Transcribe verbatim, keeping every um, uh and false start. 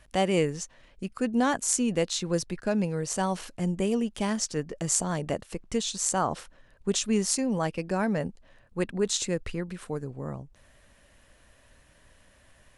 That is, he could not see that she was becoming herself and daily casted aside that fictitious self which we assume like a garment with which to appear before the world.